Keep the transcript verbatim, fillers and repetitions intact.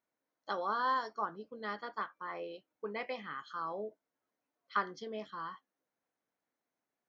แต่ว่าก่อนที่คุณน้าจะจากไป คุณได้ไปหาเขาทันใช่ไหมคะ?